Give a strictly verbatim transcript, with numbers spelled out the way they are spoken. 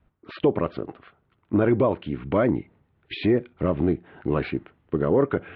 Сто процентов. На рыбалке и в бане все равны, гласит поговорка.